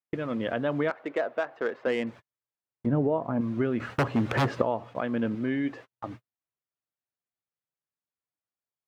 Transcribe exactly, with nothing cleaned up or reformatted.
on you, and then we have to get better at saying, you know what, I'm really fucking pissed off. I'm in a mood. I'm